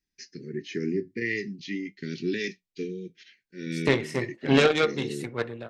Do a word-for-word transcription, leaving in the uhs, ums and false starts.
storici, Ollie e Benji, Carletto. Eh, sì, sì, li ho visti quelli là.